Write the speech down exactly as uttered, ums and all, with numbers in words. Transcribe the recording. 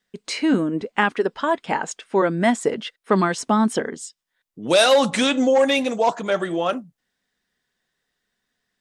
tuned after the podcast for a message from our sponsors. Well, good morning and welcome, everyone.